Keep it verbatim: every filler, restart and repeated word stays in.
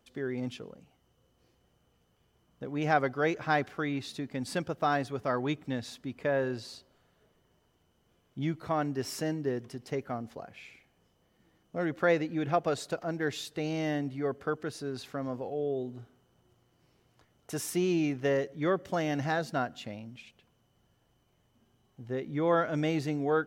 experientially. That we have a great high priest who can sympathize with our weakness because you condescended to take on flesh. Lord, we pray that you would help us to understand your purposes from of old, to see that your plan has not changed, that your amazing work